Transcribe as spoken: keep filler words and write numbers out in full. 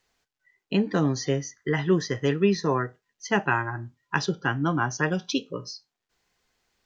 Entonces las luces del resort se apagan, asustando más a los chicos.